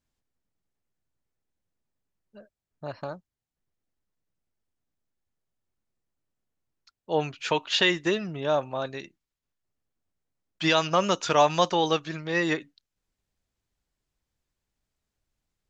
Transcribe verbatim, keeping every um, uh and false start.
Aha. Oğlum çok şey değil mi ya? Ama hani bir yandan da travma da olabilmeye...